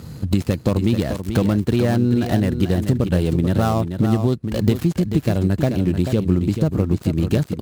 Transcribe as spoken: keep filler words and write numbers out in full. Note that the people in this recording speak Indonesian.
Di sektor migas, Kementerian Energi dan Sumber Daya Mineral menyebut defisit dikarenakan Indonesia belum bisa produksi migas